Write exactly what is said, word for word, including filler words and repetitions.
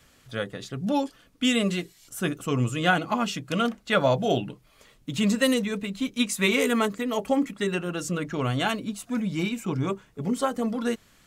arkadaşlar. Bu birinci sorumuzun yani A şıkkının cevabı oldu. İkincide ne diyor peki? X ve Y elementlerin atom kütleleri arasındaki oran. Yani X bölü Y'yi soruyor. E bunu zaten burada